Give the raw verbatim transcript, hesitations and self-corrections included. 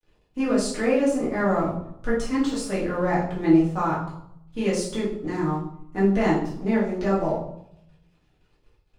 He was straight as an arrow, pretentiously erect, many thought. He is stooped now, and bent nearly double.